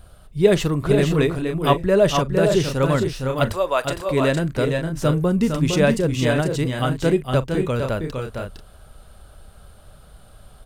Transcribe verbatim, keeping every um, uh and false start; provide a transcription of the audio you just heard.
या शृंखलेमुळे आपल्याला शब्दाचे श्रवण अथवा वाचन केल्यानंतर संबंधित विषयाच्या ज्ञानाचे आंतरिक टप्पे कळतात.